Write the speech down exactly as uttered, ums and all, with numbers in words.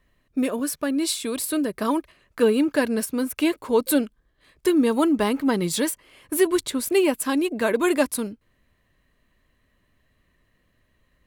مےٚ اوس پنٛنس شُرۍ سنٛد اکاونٹ قٲیم کرنس منٛز کٮ۪نٛہہ کھوژُن تہٕ مےٚ ووٚن بنٛک منیجرس ز بہٕ چھس نہٕ یژھان یہ گڑبڑ گژھُن۔